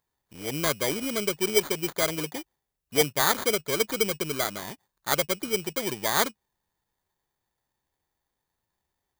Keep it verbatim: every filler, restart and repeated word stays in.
என்ன தைரியம் அந்த குரியர் சர்வீஸ்காரங்களுக்கு? என் பார்சலை தொலைச்சது மட்டும் இல்லாம அதை பத்தி என்கிட்ட ஒரு வார்த்தை